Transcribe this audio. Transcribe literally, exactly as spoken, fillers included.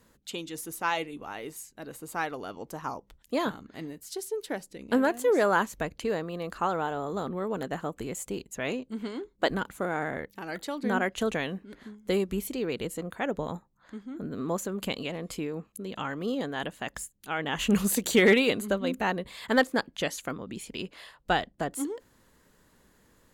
changes society-wise at a societal level to help. Yeah. Um, and it's just interesting. And that's a real aspect, too. I mean, in Colorado alone, we're one of the healthiest states, right? Mm-hmm. But not for our... Not our children. Not our children. Mm-mm. The obesity rate is incredible. Mm-hmm. Most of them can't get into the army, and that affects our national security and stuff mm-hmm. like that. And, and that's not just from obesity, but that's... Mm-hmm.